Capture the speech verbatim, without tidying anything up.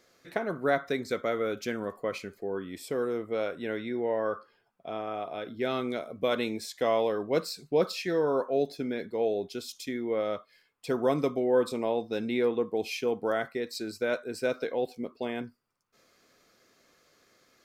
To kind of wrap things up, I have a general question for you. Sort of, uh, you know, you are uh, a young budding scholar. What's what's your ultimate goal? Just to uh, to run the boards on all the neoliberal shill brackets? Is that is that the ultimate plan?